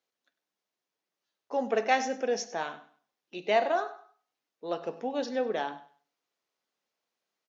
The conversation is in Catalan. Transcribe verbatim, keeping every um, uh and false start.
Compra casa per estar i terra, la que pugues llaurar.